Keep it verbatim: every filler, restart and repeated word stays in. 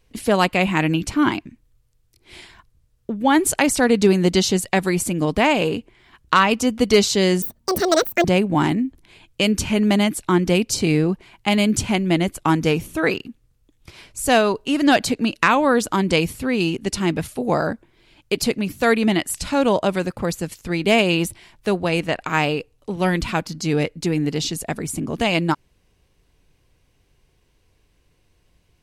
feel like I had any time. Once I started doing the dishes every single day, I did the dishes in ten minutes on day one, in ten minutes on day two, and in ten minutes on day three. So even though it took me hours on day three the time before, it took me thirty minutes total over the course of three days, the way that I learned how to do it, doing the dishes every single day and not